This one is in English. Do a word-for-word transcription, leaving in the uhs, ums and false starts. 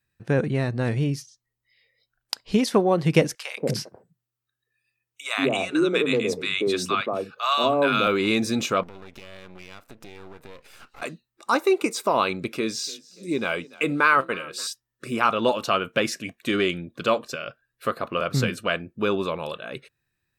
But yeah, no, he's he's the one who gets kicked. Yeah, yeah, Ian at the minute is being just like, like, oh, oh no, Ian's in trouble again, we have to deal with it. I, I think it's fine because, you know, in Marinus, he had a lot of time of basically doing the Doctor for a couple of episodes mm. when Will was on holiday.